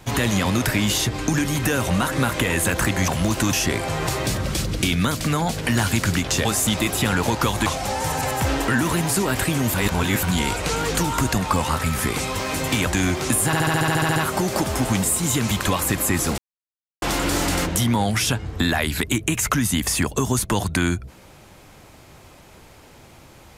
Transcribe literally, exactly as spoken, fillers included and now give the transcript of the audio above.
Italie en Autriche, où le leader Marc Marquez attribue en moto chez. Et maintenant, la République tchèque aussi détient le record de... Lorenzo a triomphé dans l'Evnier. Tout peut encore arriver. Et de Zarco court pour une sixième victoire cette saison. Dimanche, live et exclusif sur Eurosport deux.